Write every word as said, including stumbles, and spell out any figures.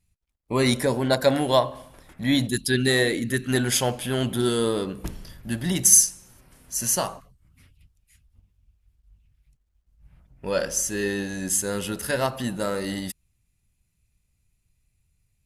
Ouais, Hikaru Nakamura. Lui, il détenait, il détenait le champion de, de Blitz. C'est ça. Ouais, c'est, c'est un jeu très rapide, hein. Il